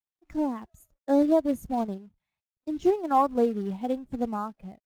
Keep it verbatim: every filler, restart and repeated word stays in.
collapsed earlier this morning, injuring an old lady heading for the market.